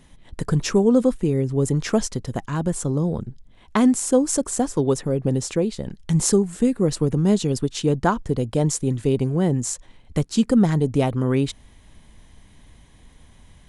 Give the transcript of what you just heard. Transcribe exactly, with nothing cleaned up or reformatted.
the control of affairs was entrusted to the abbess alone, and so successful was her administration, and so vigorous were the measures which she adopted against the invading Wends, that she commanded the admiration